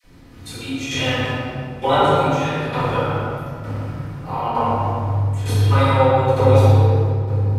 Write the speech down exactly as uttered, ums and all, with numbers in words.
to each end, one to each end of the, um, just plain old toilet.